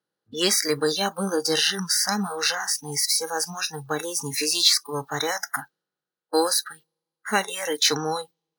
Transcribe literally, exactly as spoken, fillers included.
Если бы я был одержим самой ужасной из всевозможных болезней физического порядка, оспой, холерой, чумой,